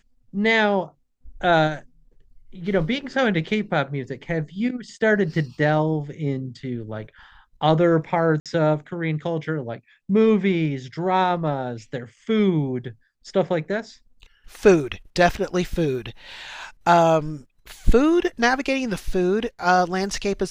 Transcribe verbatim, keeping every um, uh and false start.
Now, uh, you know, being so into K-pop music, have you started to delve into like other parts of Korean culture, like movies, dramas, their food, stuff like this? Food, definitely food. Um, food, navigating the food uh, landscape is